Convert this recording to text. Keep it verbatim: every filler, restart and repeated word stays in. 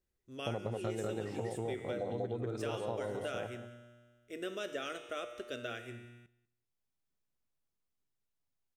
जाम पढ़ंदा आहिनि, इन मां ॼाण प्राप्त कंदा आहिनि।